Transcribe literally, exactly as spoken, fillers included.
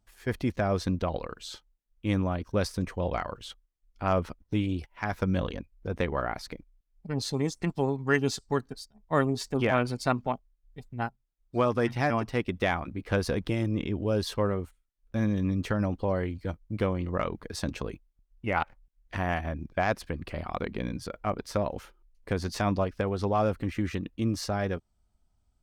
fifty thousand dollars in like less than twelve hours of the half a million that they were asking. And so these people really support this thing, or at least still yeah. was at some point, if not. Well, they had to take it down because, again, it was sort of an, an internal employee go, going rogue, essentially. Yeah. And that's been chaotic in of itself because it sounds like there was a lot of confusion inside of